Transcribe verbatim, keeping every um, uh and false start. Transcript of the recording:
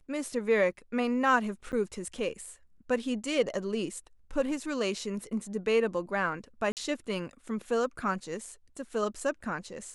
Mister Viereck may not have proved his case, but he did, at least, put his relations into debatable ground by shifting from Philip conscious to Philip subconscious.